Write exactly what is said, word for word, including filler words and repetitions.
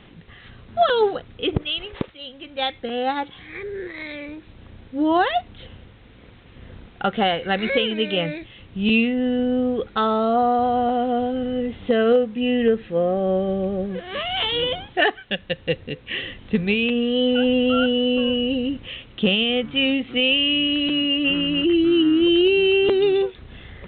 Whoa, is Nanny stinking that bad? What? Okay, let me sing it again. You are so beautiful to me. Can't you see?